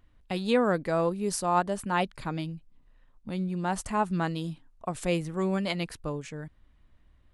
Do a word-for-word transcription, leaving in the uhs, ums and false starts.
A year ago you saw this night coming, when you must have money or face ruin and exposure.